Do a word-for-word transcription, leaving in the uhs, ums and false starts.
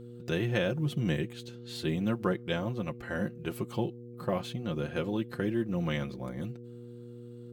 they had was mixed, seeing their breakdowns and apparent difficult crossing of the heavily cratered no man's land.